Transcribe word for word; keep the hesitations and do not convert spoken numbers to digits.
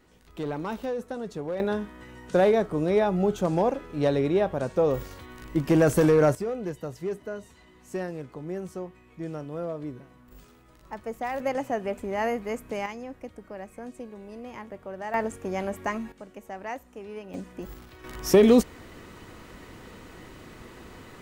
Que la magia de esta Nochebuena traiga con ella mucho amor y alegría para todos. Y que la celebración de estas fiestas sean el comienzo de una nueva vida. A pesar de las adversidades de este año, que tu corazón se ilumine al recordar a los que ya no están, porque sabrás que viven en ti. Sé luz